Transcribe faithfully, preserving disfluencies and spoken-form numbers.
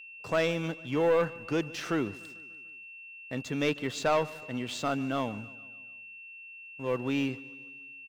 claim your good truth and to make yourself and your Son known. Lord, we